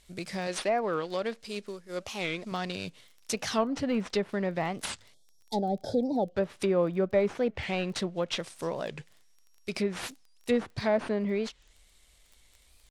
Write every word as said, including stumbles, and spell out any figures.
because there were a lot of people who were paying money to come to these different events, and I couldn't help but feel you're basically paying to watch a fraud, because this person who is